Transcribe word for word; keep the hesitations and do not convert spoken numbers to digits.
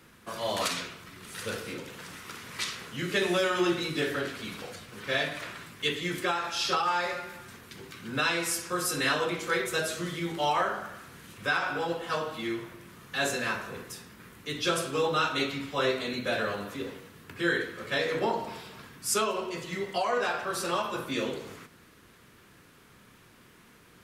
on the field. You can literally be different people, okay? If you've got shy, nice personality traits, that's who you are, that won't help you as an athlete. It just will not make you play any better on the field, period, okay? It won't. So if you are that person off the field,